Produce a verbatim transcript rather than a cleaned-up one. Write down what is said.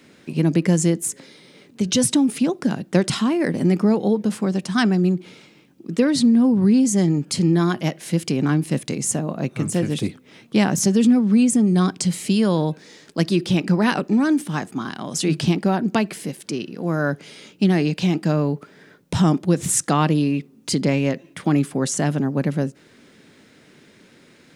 you know, because it's, they just don't feel good. They're tired and they grow old before their time. I mean, there's no reason to not at fifty, and I'm fifty, so I can I'm say there's, yeah, so there's no reason not to feel like you can't go out and run five miles, or you can't go out and bike fifty, or, you know, you can't go pump with Scotty today at twenty-four seven or whatever